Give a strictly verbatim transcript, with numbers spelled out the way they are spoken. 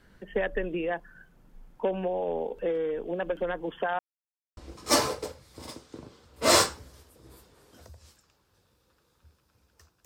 sea atendida como eh, una persona acusada.